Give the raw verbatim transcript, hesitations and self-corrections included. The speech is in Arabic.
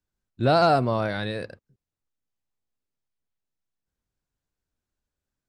لا ما يعني.